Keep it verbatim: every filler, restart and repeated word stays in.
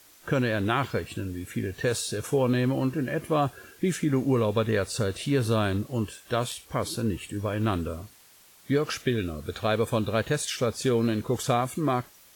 könne er nachrechnen, wie viele Tests er vornehme und in etwa, wie viele Urlauber derzeit hier seien, und das passe nicht übereinander. Jörg Spillner, Betreiber von drei Teststationen in Cuxhaven, mag